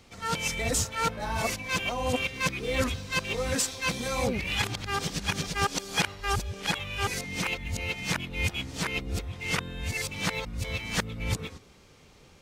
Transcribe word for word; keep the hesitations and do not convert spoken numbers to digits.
Sketch out all here was known.